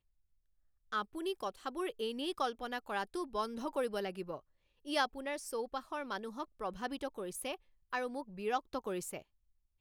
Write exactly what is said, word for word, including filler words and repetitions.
আপুনি কথাবোৰ এনেই কল্পনা কৰাটো বন্ধ কৰিব লাগিব। ই আপোনাৰ চৌপাশৰ মানুহক প্ৰভাৱিত কৰিছে আৰু মোক বিৰক্ত কৰিছে।